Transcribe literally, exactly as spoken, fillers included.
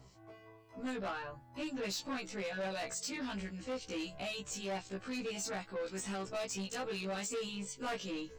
Mobile, English point three hundred by two hundred fifty, A T F. The previous record was held by T W I C's Likey.